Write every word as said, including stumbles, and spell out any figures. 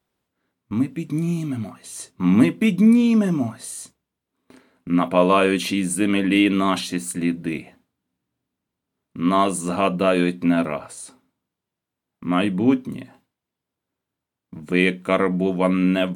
Ми піднімемось, ми піднімемось. На палаючій землі наші сліди. Нас згадають не раз. Майбутнє викарбуване